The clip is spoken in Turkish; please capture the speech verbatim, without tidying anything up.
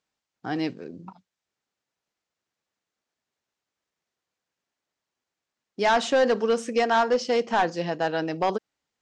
Hani, ya şöyle burası genelde şey tercih eder hani balık